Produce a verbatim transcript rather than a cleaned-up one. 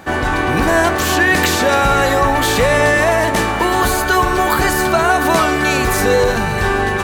Naprzykrzają się